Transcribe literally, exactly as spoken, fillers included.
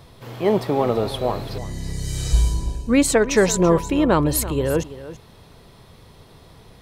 into one of those swarms. Researchers know female mosquitoes